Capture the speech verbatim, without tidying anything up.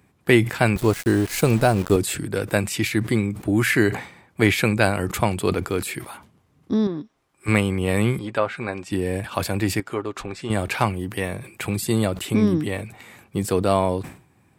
被看作是圣诞歌曲的，但其实并不是为圣诞而创作的歌曲吧。嗯，每年一到圣诞节，好像这些歌都重新要唱一遍，重新要听一遍。嗯，你走到